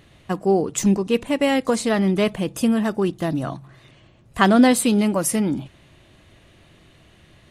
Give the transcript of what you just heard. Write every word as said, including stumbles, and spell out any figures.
하고 중국이 패배할 것이라는 데 베팅을 하고 있다며 단언할 수 있는 것은